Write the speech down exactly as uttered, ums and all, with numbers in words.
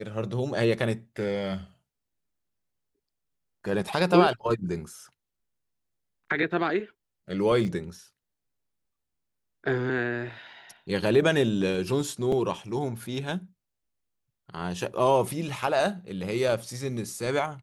الهارد هوم هي كانت آه، كانت حاجه تبع قول. الوايلدنجز. حاجه تبع ايه؟ الوايلدنجز. آه... يا غالبا ال- جون سنو راح لهم فيها عشان اه في الحلقه اللي هي في سيزون السابع